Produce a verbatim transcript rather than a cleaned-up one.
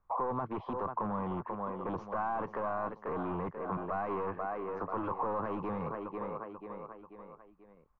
juegos más viejitos como el como el, el StarCraft, el Age of Empires, esos fueron los juegos ahí que me